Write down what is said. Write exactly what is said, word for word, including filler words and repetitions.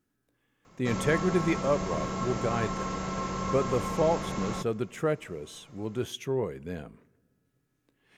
The integrity of the upright will guide them, but the falseness of the treacherous will destroy them.